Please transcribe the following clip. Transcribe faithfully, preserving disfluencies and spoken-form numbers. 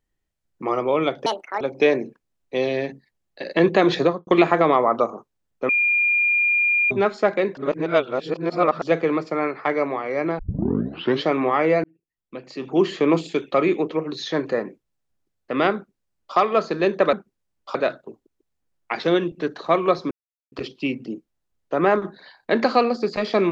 ما انا بقول لك لك تاني. إيه، انت مش هتاخد كل حاجه مع بعضها. نفسك انت مثلا تذاكر مثلا حاجه معينه، سيشن معين، ما تسيبهوش في نص الطريق وتروح لسيشن تاني. تمام. خلص اللي انت بدأته عشان انت تتخلص من التشتيت دي. تمام. انت خلصت سيشن